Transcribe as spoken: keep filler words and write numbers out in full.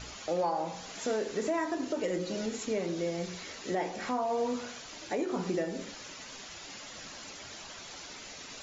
Oh wow. So they say after people get the jinx here and there, like how are you confident?